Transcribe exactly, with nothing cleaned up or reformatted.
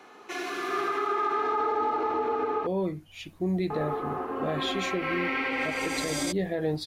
وای شکوندی در رو، وحشی شدی؟ حق طبیعیه هر انسان